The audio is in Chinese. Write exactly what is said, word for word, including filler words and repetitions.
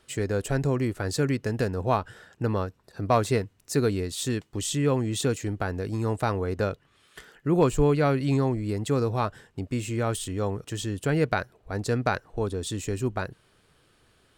学的穿透率、反射率等等的话，那么很抱歉，这个也是不适用于社群版的应用范围的。如果说要应用于研究的话，你必须要使用就是专业版、完整版或者是学术版。